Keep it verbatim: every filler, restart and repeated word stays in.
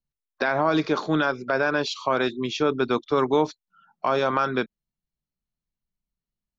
در حالی که خون از بدنش خارج میشد به دکتر گفت آیا من به